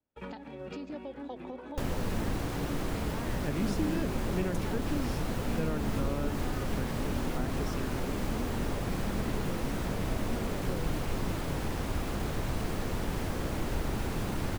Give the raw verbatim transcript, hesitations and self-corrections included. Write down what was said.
ที่ที่เขาเขาเขาเขา Have you seen it? I mean, are churches that are not practicing?